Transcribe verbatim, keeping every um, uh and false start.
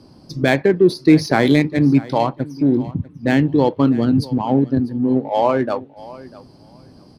It's better to stay silent and be thought a fool than to open one's mouth and remove all doubt.